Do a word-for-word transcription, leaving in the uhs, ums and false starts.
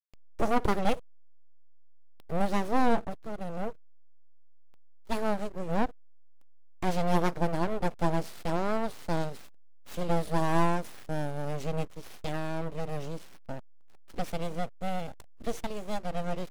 Pour en parler, nous avons autour de nous Pierre Rigoulot, ingénieur agronome, docteur en sciences, philosophe, euh, généticien, biologiste, spécialisé, spécialisé dans l'évolution